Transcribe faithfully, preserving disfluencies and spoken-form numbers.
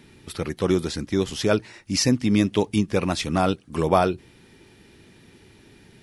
los territorios de sentido social y sentimiento internacional, global,